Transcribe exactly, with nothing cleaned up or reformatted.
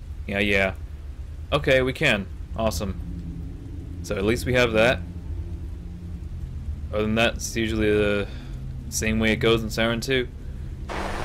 Yeah, yeah. Okay, we can. Awesome. So at least we have that. Other than that, it's usually the same way it goes in Siren two.